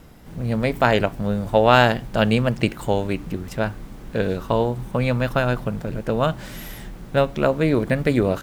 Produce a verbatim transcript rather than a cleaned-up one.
มันยังไม่ไปหรอกมึงเพราะว่าตอนนี้มันติดโควิดอยู่ใช่ป่ะเออเขาเขายังไม่ค่อยให้คนไปแล้วแต่ว่าเราเราไปอยู่นั่นไปอยู่กับ